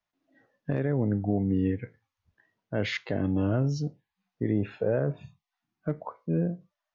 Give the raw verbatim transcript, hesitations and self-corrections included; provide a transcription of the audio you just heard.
Arraw n Gumir: Ackanaz, Rifat akked